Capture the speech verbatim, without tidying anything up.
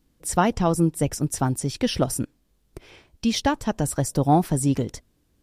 zweitausendsechsundzwanzig geschlossen. Die Stadt hat das Restaurant versiegelt.